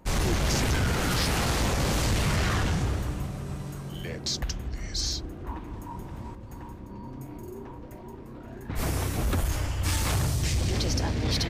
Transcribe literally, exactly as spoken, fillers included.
Let's do this. You just unleashed